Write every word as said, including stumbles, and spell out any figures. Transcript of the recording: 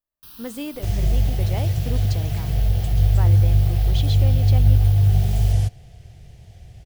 مزید بڑھنے کی بجائے رک جائے گا۔ والدین کو کوشش کرنی چاہیے